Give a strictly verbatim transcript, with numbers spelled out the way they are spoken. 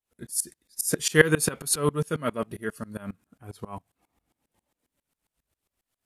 share this episode with them. I'd love to hear from them as well.